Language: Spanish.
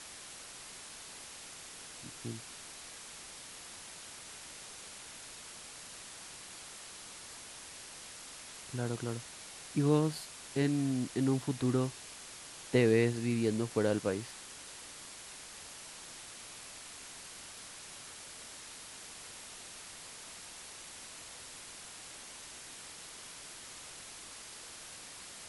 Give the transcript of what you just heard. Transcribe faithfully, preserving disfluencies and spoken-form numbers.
Claro, claro. ¿Y vos en, en un futuro te ves viviendo fuera del país?